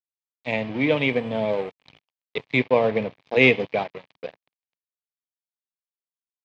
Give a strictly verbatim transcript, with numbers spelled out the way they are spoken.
And we don't even know if people are going to play the goddamn thing.